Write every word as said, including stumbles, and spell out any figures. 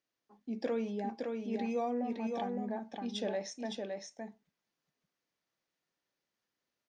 I Troia, I, Troia, I Riolo, I Riolo Matranga, Matranga, I Celeste, I Celeste.